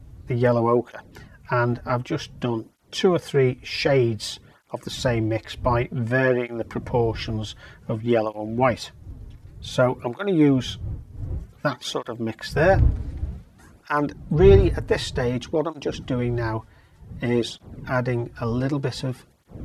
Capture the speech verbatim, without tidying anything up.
the yellow ochre, and I've just done two or three shades of the same mix by varying the proportions of yellow and white. So I'm going to use that sort of mix there, and really at this stage what I'm just doing now is adding a little bit of